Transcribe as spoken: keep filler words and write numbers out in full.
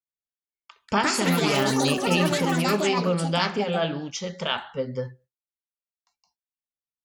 Passano gli anni e in Senior vengono dati alla luce Trapped.